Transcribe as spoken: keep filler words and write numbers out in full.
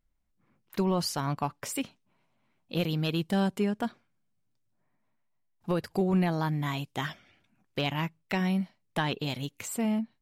Tulossa on kaksi eri meditaatiota. Voit kuunnella näitä peräkkäin tai erikseen